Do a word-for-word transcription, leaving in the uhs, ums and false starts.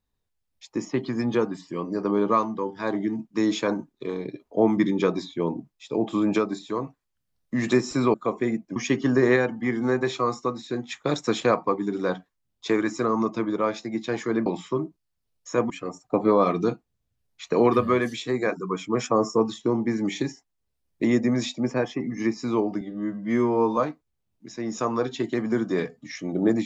işte sekizinci adisyon ya da böyle random her gün değişen e, on birinci adisyon, işte otuzuncu adisyon ücretsiz o kafeye gittim. Bu şekilde eğer birine de şanslı adisyon çıkarsa şey yapabilirler. Çevresini anlatabilir. Ha işte geçen şöyle bir olsun. Mesela bu şanslı kafe vardı. İşte orada böyle bir Evet. şey geldi başıma. Şanslı adisyon bizmişiz. E, yediğimiz içtiğimiz her şey ücretsiz oldu gibi bir olay. Mesela insanları çekebilir diye düşündüm. Ne